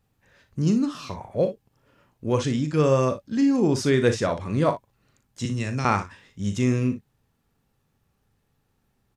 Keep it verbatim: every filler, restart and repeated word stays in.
您好，我是一个六岁的小朋友，今年呐已经